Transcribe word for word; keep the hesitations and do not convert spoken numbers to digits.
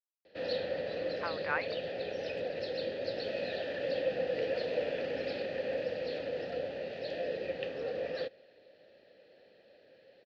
How died?